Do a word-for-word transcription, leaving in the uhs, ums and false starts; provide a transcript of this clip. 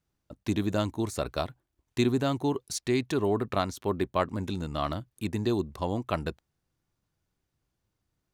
തിരുവിതാംകൂർ സർക്കാർ, Thiruvithamkoor state road transport ഡിപ്പാർട്ട്മെന്റിൽ നിന്നാണ് ഇതിന്റെ ഉത്ഭവം കണ്ടെത്തിയത്.